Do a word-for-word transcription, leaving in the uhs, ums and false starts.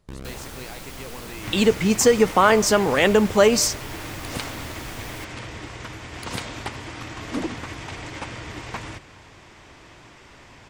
Basically, I could get one of these. Eat a pizza you find some random place?